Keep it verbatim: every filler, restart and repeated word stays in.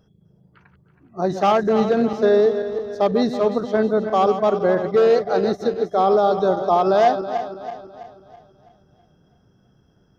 Hisar division से सभी सौ परसेंट हड़ताल पर बैठ गए। अनिश्चित काल आज हड़ताल है।